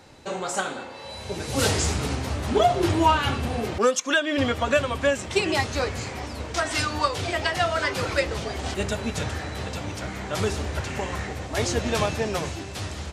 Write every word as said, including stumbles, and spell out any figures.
Huruma sana. Umekula kisiku. Mungu wangu. Unanichukulia mimi nimepagana mapenzi? Kimya George. Kwanza wewe ukiangalia unaona ni upendo kweli. Yatapita tu. Yatapita. Na mezo atakuwa wako. Maisha bila mapendo.